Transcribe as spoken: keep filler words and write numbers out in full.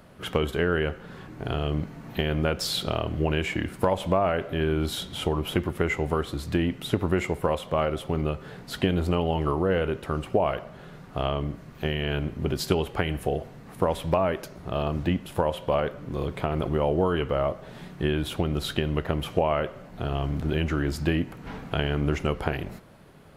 exposed area, um, and that's um, one issue. Frostbite is sort of superficial versus deep. Superficial frostbite is when the skin is no longer red, it turns white, um, and but it still is painful. Frostbite, um, deep frostbite, the kind that we all worry about, is when the skin becomes white, um, the injury is deep, and there's no pain.